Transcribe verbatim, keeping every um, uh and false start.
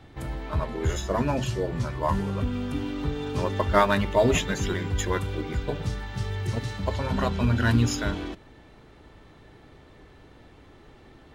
Она будет же все равно условно два года. Но вот пока она не получена, если человек уехал, вот потом обратно на границе